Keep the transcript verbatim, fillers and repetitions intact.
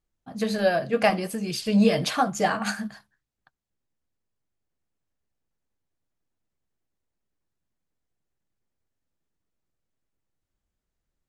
就是就感觉自己是演唱家。